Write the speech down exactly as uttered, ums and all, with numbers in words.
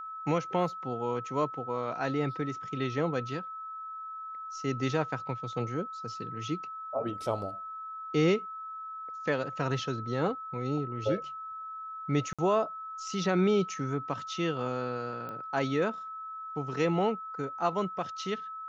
Moi, je pense pour, euh, tu vois, pour euh, aller un peu l'esprit léger, on va dire, c'est déjà faire confiance en Dieu, ça c'est logique, Ah oui, clairement. et faire, faire les choses bien, oui, Ouais. logique. Mais tu vois, si jamais tu veux partir euh, ailleurs, faut vraiment que avant de partir,